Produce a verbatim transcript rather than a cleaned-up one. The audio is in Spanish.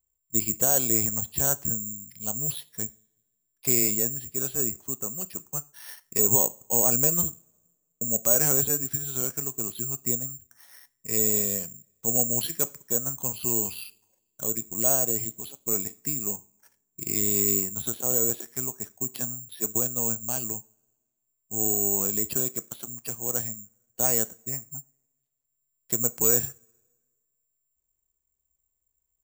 digitales, en los chats, en la música, que ya ni siquiera se disfruta mucho, pues. Eh, bo- o al menos como padres a veces es difícil saber qué es lo que los hijos tienen eh, como música porque andan con sus auriculares y cosas por el estilo. Eh, no se sabe a veces qué es lo que escuchan, si es bueno o es malo, o el hecho de que pasen muchas horas en pantalla también, ¿no? ¿Qué me puedes